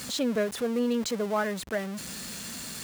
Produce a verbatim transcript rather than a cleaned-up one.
Fishing boats were leaning to the water's brim.